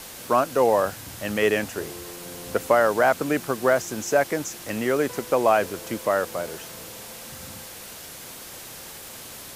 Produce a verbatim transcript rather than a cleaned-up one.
front door and made entry. The fire rapidly progressed in seconds and nearly took the lives of two firefighters.